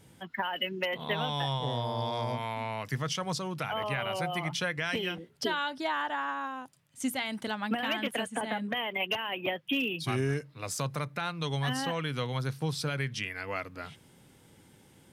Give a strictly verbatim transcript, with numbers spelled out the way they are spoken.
mancato invece, vabbè. Oh, ti facciamo salutare, oh, Chiara. Senti chi c'è, Gaia? Sì, ciao sì. Chiara. Si sente la mancanza. Me l'avete trattata bene, Gaia? Sì. sì. Guarda, la sto trattando come al eh. solito, come se fosse la regina, guarda.